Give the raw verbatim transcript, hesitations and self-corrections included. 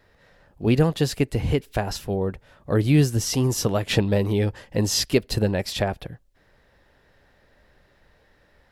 We don't just get to hit fast forward or use the scene selection menu and skip to the next chapter.